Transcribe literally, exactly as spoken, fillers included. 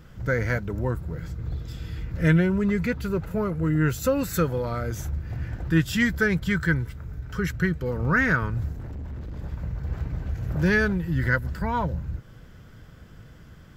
they had to work with. And then when you get to the point where you're so civilized that you think you can push people around, then you have a problem.